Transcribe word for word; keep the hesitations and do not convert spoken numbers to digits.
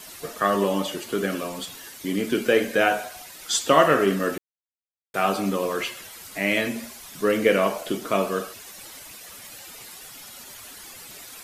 for car loans, or student loans, you need to take that starter emergency one thousand dollars and bring it up to cover